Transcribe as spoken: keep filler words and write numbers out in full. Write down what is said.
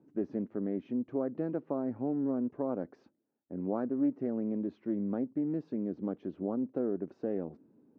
this information to identify home run products and why the retailing industry might be missing as much as one-third of sales.